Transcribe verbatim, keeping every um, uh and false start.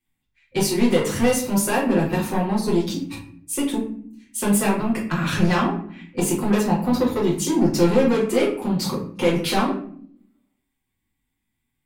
et celui d'être responsable de la performance de l'équipe. C'est tout. Ça ne sert donc à rien et c'est complètement contre-productif de te révolter contre quelqu'un